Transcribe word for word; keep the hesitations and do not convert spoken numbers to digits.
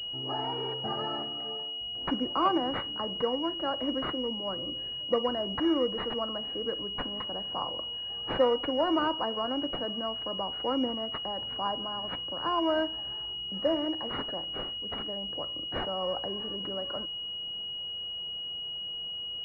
To be honest, I don't work out every single morning, but when I do, this is one of my favorite routines that I follow. So to warm up, I run on the treadmill for about four minutes at five miles per hour. Then I stretch, which is very important. So I usually do like on